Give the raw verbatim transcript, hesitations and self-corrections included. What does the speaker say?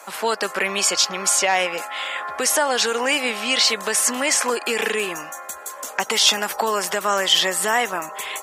Фото при місячнім сяйві, писала журливі вірші без смислу і рим. А те, що навколо здавалось вже зайвим,